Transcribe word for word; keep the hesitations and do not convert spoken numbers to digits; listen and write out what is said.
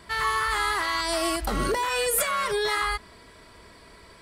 Amazing life.